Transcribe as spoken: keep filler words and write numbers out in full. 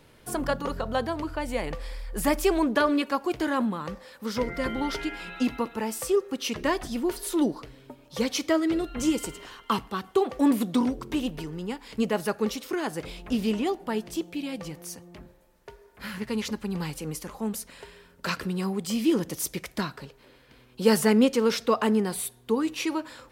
которых обладал мой хозяин. Затем он дал мне какой-то роман в желтой обложке и попросил почитать его вслух. Я читала минут десять, а потом он вдруг перебил меня, не дав закончить фразы, и велел пойти переодеться. Вы, конечно, понимаете, мистер Холмс, как меня удивил этот спектакль. Я заметила, что они настойчиво